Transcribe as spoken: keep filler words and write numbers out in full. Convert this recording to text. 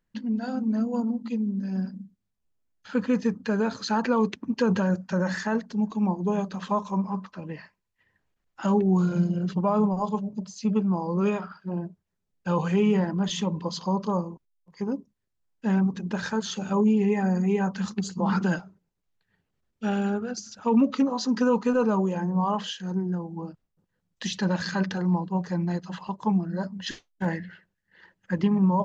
منها إن هو ممكن آه، فكرة التدخل ساعات لو أنت د- تدخلت ممكن الموضوع يتفاقم أكتر يعني. أو آه، في بعض المواقف ممكن تسيب المواضيع آه، لو هي ماشية ببساطة وكده، آه، ما تتدخلش قوي، هي هي هتخلص لوحدها. آه، بس أو ممكن أصلا كده وكده لو يعني معرفش هل لو كنتش تدخلت هل الموضوع كان هيتفاقم ولا لأ، مش عارف. فدي من المواقف